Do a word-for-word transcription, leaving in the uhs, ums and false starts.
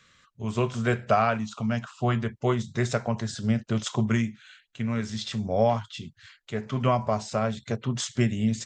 os outros detalhes, como é que foi depois desse acontecimento, eu descobri que não existe morte, que é tudo uma passagem, que é tudo experiência.